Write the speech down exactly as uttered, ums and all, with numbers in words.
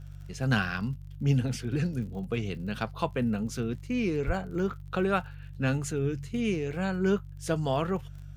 สนามมีหนังสือเล่มหนึ่งผมไปเห็นนะครับเขาเป็นหนังสือที่ระลึกเขาเรียกว่าหนังสือที่ระลึกสมร